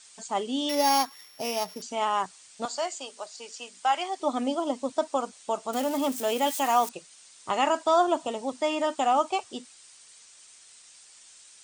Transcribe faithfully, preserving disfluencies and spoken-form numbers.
salida, eh, así sea, no sé si, pues si, si varios de tus amigos les gusta, por, por poner un ejemplo, ir al karaoke. Agarra a todos los que les guste ir al karaoke y